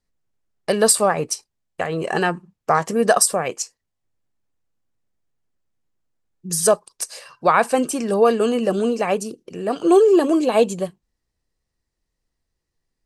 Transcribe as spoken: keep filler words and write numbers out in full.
الاصفر عادي. يعني انا بعتبر ده اصفر عادي. بالظبط. وعارفه انت اللي هو اللون الليموني العادي، اللم... لون الليمون العادي ده.